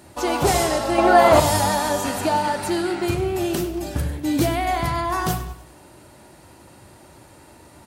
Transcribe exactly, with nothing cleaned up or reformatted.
Take anything less, it's got to be.